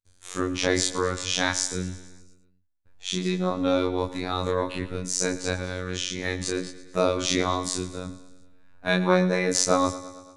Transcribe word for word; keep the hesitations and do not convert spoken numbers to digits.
From Chaseborough to Shaston. She did not know what the other occupants said to her as she entered, though she answered them. And when they had started